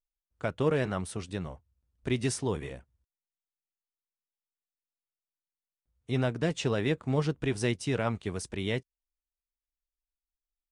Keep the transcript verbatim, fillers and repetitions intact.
которое нам суждено. Предисловие. Иногда человек может превзойти рамки восприятия